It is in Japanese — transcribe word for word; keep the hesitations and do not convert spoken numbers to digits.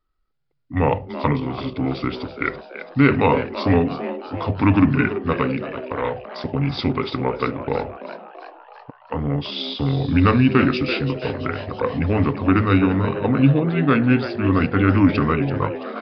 まあ、彼女とずっと同棲してて、で、まあ、そのカップルグループで仲いいから、そこに招待してもらったりとか、あの、その、南イタリア出身だったので、なんか日本じゃ食べれないような、あんまり日本人がイメージするようなイタリア料理じゃないような